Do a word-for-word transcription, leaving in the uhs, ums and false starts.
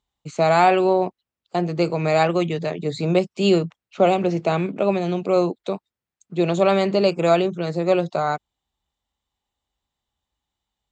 revisar algo, antes de comer algo, yo, ta- yo sí investigo. Por ejemplo, si están recomendando un producto, yo no solamente le creo al influencer que lo está